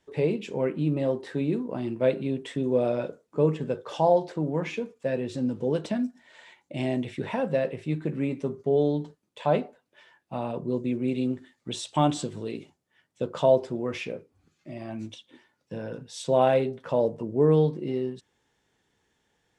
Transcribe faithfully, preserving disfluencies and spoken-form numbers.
page or emailed to you. I invite you to uh, go to the call to worship that is in the bulletin. And if you have that, if you could read the bold type, uh, we'll be reading responsively the call to worship. And the slide called "The World Is